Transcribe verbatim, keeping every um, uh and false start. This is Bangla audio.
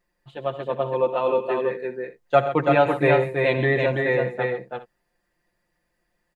আশেপাশে কথা হলো তাহলে হচ্ছে যে চটপটি আছে, স্যান্ডউইচ আছে, তারপর